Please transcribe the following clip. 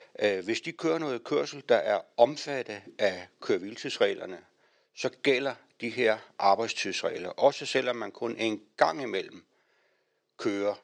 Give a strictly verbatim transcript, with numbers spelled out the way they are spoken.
Hvis de kører noget kørsel, der er omfattet af køre-hviletidsreglerne, så gælder de her arbejdstidsregler, også selvom man kun en gang imellem kører